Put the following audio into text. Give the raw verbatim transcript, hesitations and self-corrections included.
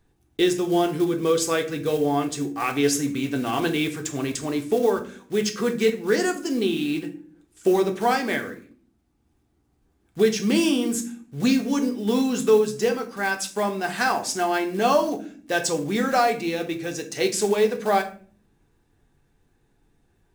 is the one who would most likely go on to obviously be the nominee for twenty twenty-four, which could get rid of the need for the primary. Which means we wouldn't lose those Democrats from the House. Now, I know that's a weird idea because it takes away the pri-